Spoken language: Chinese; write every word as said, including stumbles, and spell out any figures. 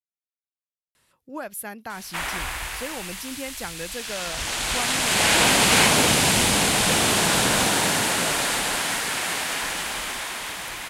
Web 三 大西进，所以我们今天讲的这个观念，